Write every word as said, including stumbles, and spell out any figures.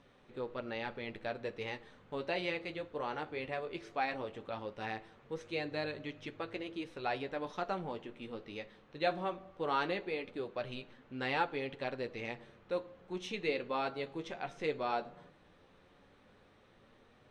के ऊपर नया पेंट कर देते हैं। होता यह है कि जो पुराना पेंट है वो एक्सपायर हो चुका होता है, उसके अंदर जो चिपकने की सलाहियत है वो ख़त्म हो चुकी होती है। तो जब हम पुराने पेंट के ऊपर ही नया पेंट कर देते हैं तो कुछ ही देर बाद या कुछ अरसे बाद